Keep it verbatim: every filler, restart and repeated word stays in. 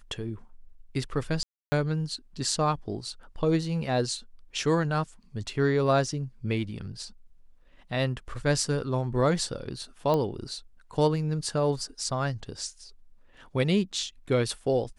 two is Professor Herman's disciples posing as, sure enough, materializing mediums, and Professor Lombroso's followers calling themselves scientists, when each goes forth